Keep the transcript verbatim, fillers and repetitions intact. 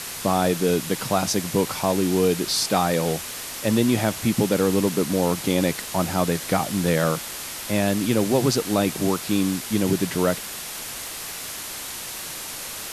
by the, the classic book Hollywood style. And then you have people that are a little bit more organic on how they've gotten there. And, you know, what was it like working, you know, with the direct